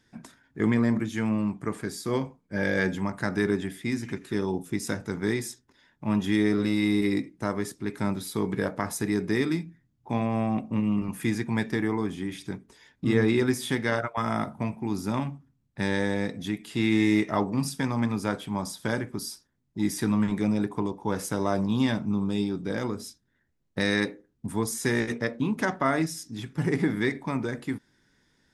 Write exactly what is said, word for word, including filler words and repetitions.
Eu me lembro de um professor, eh, de uma cadeira de física que eu fiz certa vez, onde ele estava explicando sobre a parceria dele com um físico meteorologista. E aí Hum, eles chegaram à conclusão, eh, de que alguns fenômenos atmosféricos, e se eu não me engano ele colocou essa laninha no meio delas, é, você é incapaz de prever quando é que